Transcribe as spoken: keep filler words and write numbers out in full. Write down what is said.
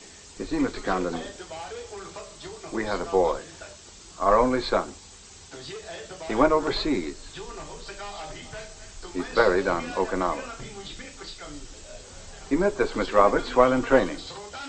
You see, Mister Condon, we had a boy, our only son. He went overseas. He's buried on Okinawa. He met this Miss Roberts while in training.